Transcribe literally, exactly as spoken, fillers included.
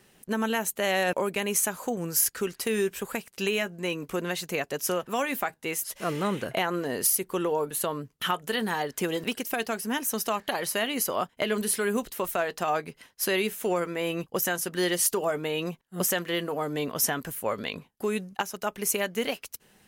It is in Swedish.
När man läste organisationskultur, projektledning på universitetet så var det ju faktiskt Spännande. en psykolog som hade den här teorin. Vilket företag som helst som startar så är det ju så. Eller om du slår ihop två företag så är det ju forming och sen så blir det storming och sen blir det norming och sen performing. Går ju alltså att applicera direkt.